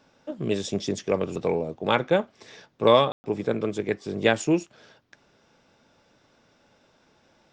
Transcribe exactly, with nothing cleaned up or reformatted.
més de cinc-cents quilòmetres de tota la comarca, però aprofitant doncs, aquests enllaços